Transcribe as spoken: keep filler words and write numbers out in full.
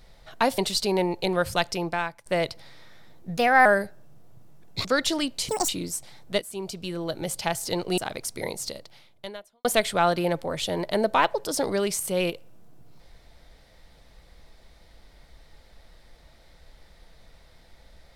I find it interesting in, in reflecting back that there are virtually two issues that seem to be the litmus test, and at least I've experienced it. And that's homosexuality and abortion. And the Bible doesn't really say